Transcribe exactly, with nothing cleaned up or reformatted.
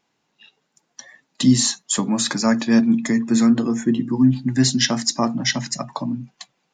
Dies, so muss gesagt werden, gilt besondere für die berühmten Wissenschaftspartnerschaftsabkommen.